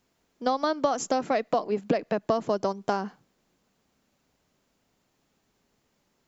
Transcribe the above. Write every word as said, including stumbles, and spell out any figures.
Norman bought Stir Fried Pork with Black Pepper for Donta